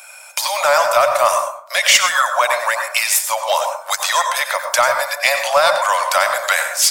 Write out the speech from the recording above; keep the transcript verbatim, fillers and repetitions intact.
Blue Nile dot com. Make sure your wedding ring is the one with your pick of diamond and lab-grown diamond bands.